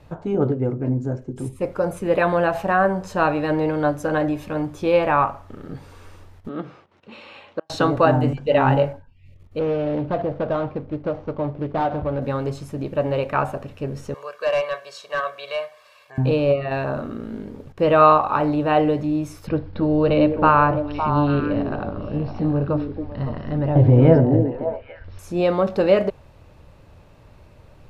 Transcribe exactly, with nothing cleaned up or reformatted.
Infatti o devi organizzarti tu? Se consideriamo la Francia, vivendo in una zona di frontiera, mm, lascia un po' a Dipende. desiderare. E infatti è stato anche piuttosto complicato quando abbiamo deciso di prendere casa perché Lussemburgo era inavvicinabile, Eh, e, ehm, però a livello di strutture, parchi, eh, Lussemburgo è, è È meraviglioso. verde. Sì, è molto verde.